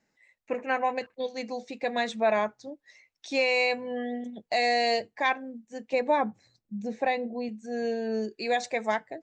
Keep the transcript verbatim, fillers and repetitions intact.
porque normalmente no Lidl fica mais barato, que é hum, a carne de kebab, de frango e de... eu acho que é vaca,